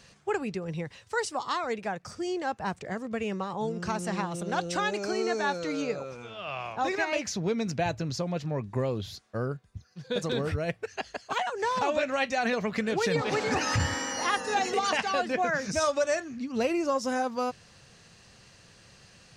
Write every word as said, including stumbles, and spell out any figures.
What are we doing here? First of all, I already got to clean up after everybody in my own casa house. I'm not trying to clean up after you. Okay? I think that makes women's bathrooms so much more gross. Er, that's a word, right? I don't know. I went right downhill from conniption. When you're, when you're, after that, he lost all his words. No, but then you ladies also have... Uh,